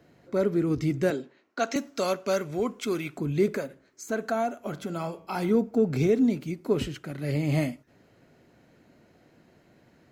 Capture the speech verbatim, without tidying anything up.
पर विरोधी दल कथित तौर पर वोट चोरी को लेकर सरकार और चुनाव आयोग को घेरने की कोशिश कर रहे हैं।